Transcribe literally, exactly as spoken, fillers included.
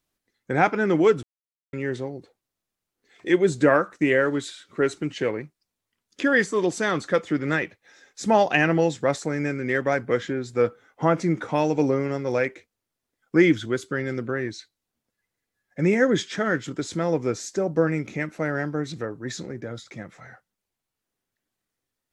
It happened in the woods when years old. It was dark, the air was crisp and chilly. Curious little sounds cut through the night. Small animals rustling in the nearby bushes, the haunting call of a loon on the lake, leaves whispering in the breeze. And the air was charged with the smell of the still burning campfire embers of a recently doused campfire.